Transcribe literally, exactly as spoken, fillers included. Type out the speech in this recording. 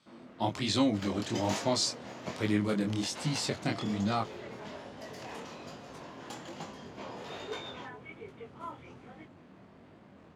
En prison ou de retour en France, après les lois d'amnistie, certains communards